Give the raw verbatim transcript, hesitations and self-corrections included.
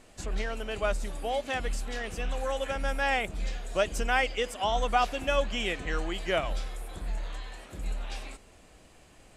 From here in the Midwest, who both have experience in the world of M M A, but tonight it's all about the no-gi, and here we go.